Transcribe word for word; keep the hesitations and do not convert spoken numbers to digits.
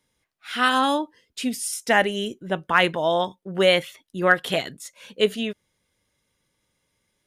how to study the Bible with your kids. If you